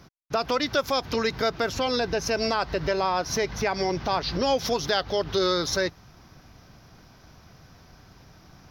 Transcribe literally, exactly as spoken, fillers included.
Datorită faptului că persoanele desemnate de la secția montaj nu au fost de acord să